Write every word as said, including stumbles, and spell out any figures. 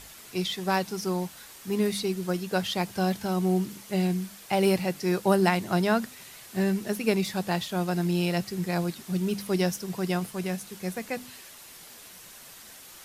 és változó minőségű vagy igazságtartalmú, elérhető online anyag, az igenis hatással van a mi életünkre, hogy, hogy mit fogyasztunk, hogyan fogyasztjuk ezeket.